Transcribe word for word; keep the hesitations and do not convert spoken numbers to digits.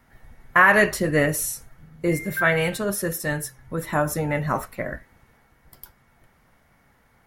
Added to this is the financial assistance with housing and health care.